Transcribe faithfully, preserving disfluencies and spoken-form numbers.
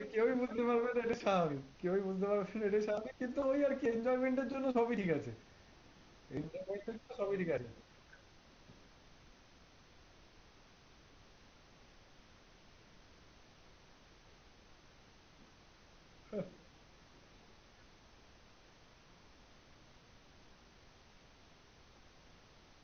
কেউই বুঝতে পারবে না, এটা স্বাভাবিক, কেউই বুঝতে পারবে না, এটা স্বাভাবিক, কিন্তু ওই আর কি এনজয়মেন্টের জন্য সবই ঠিক আছে, এনজয়মেন্টের জন্য সবই ঠিক আছে।